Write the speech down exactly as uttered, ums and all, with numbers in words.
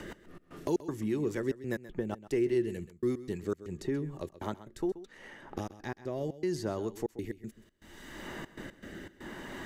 overview of everything that's been updated and improved in version two of Contact Tools. Uh, as always, uh, look forward to hearing from you.